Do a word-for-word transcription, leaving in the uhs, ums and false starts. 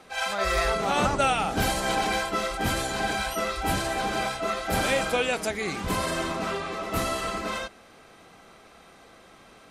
Muy bien. ¡Anda! Esto ya está aquí.